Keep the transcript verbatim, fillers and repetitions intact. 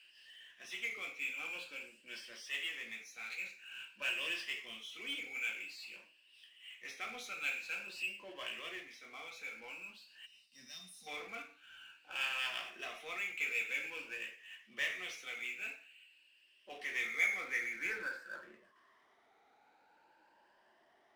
Así que continuamos con nuestra serie de mensajes, valores que construyen una visión. Estamos analizando cinco valores, mis amados hermanos, que dan forma a la forma en que debemos de ver nuestra vida o que debemos de vivir nuestra vida.